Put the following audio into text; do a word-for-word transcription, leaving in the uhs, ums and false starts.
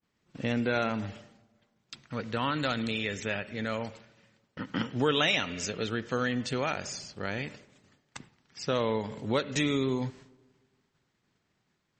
And um, what dawned on me is that, you know, we're lambs. It was referring to us, right? So what do